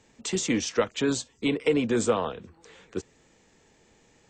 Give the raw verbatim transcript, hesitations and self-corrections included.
tissue structures in any design.